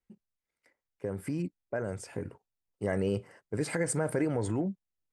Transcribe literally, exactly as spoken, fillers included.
كان في بالانس حلو. يعني ايه؟ مفيش حاجه اسمها فريق مظلوم